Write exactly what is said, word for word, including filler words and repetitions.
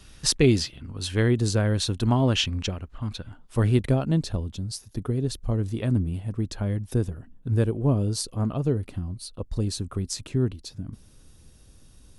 Vespasian was very desirous of demolishing Jotapata, for he had gotten intelligence that the greatest part of the enemy had retired thither, and that it was, on other accounts, a place of great security to them.